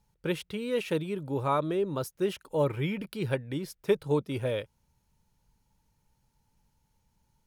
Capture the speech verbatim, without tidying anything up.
पृष्ठीय शरीर गुहा में मस्तिष्क और रीढ़ की हड्डी स्थित होती है।